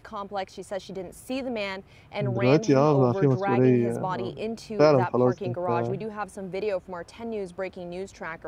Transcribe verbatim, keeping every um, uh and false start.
complex. She says she didn't see the man and ran him over, dragging his body into that parking garage. We do have some video from our ten news breaking news tracker.